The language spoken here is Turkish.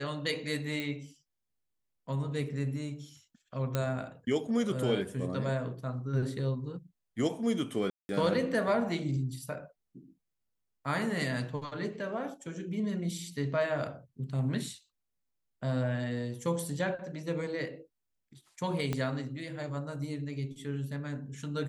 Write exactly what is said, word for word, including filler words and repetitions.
E, onu bekledik. Onu bekledik. Orada Yok muydu e, tuvalet çocuk falan da ya? bayağı utandığı şey oldu. Yok muydu tuvalet yani? Tuvalet de var diye ilginç. Sa- Aynen yani tuvalet de var. Çocuk bilmemiş işte bayağı utanmış. Ee, çok sıcaktı. Biz de böyle çok heyecanlıyız. Bir hayvandan diğerine geçiyoruz. Hemen şunu da